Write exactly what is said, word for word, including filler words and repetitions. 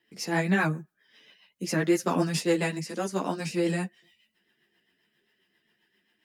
Ik zei, nou, ik zou dit wel anders willen en ik zou dat wel anders willen.